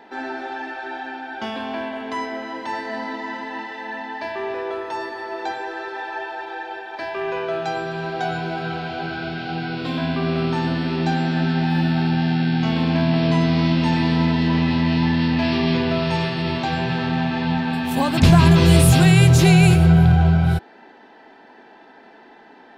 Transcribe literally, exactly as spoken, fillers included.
For the battle is raging.